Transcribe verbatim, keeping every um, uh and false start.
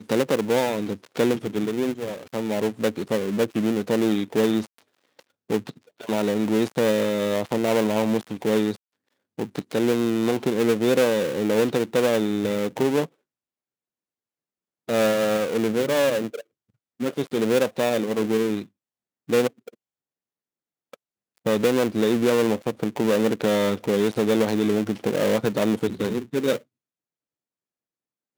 تلاتة أربعة انت بتتكلم في باليرينز عشان معروف باك إيطالي باك يمين ايطالي كويس، وبتتكلم على انجويسا عشان عمل معاهم موسم كويس، وبتتكلم ممكن اوليفيرا لو انت بتتابع الكوبا. آه اوليفيرا انت نفس اوليفيرا بتاع الاوروجواي دايما، فدايما تلاقيه بيعمل ماتشات في الكوبا امريكا كويسه، ده الوحيد اللي ممكن تبقى واخد عنه فكره. غير كده